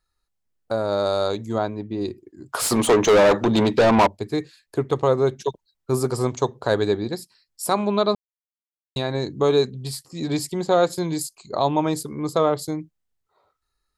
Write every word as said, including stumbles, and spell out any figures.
Ee, güvenli bir kısım sonuç olarak bu limitleme muhabbeti. Kripto parada çok hızlı kazanıp çok kaybedebiliriz. Sen bunlardan yani böyle risk, riski mi seversin, risk almamayı mı seversin?